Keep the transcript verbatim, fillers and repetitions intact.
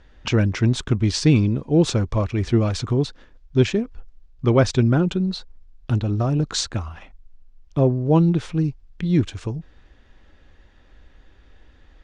Her entrance could be seen, also partly through icicles, the ship, the western mountains, and a lilac sky. A wonderfully beautiful